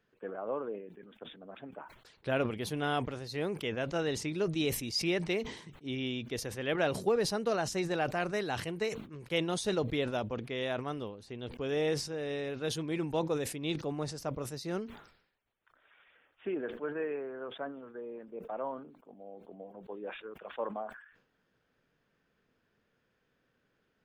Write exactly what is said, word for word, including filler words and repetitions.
vertebrador de, de nuestra Semana Santa. Claro, porque es una procesión que data del siglo diecisiete y que se celebra el Jueves Santo a las seis de la tarde. La gente que no se lo pierda, porque Armando, si nos puedes eh, resumir un poco, definir cómo es esta procesión. Sí, después de dos años de, de parón, como, como no podía ser de otra forma,